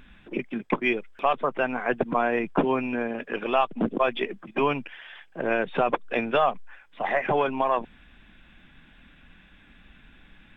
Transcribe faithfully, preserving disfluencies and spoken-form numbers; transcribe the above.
بشكل كبير، خاصة عندما يكون إغلاق مفاجئ بدون سابق إنذار. صحيح هو المرض